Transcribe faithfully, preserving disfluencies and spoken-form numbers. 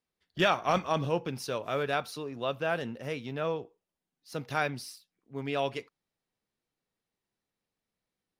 Yeah, I'm I'm hoping so. I would absolutely love that. And hey, you know, sometimes when we all get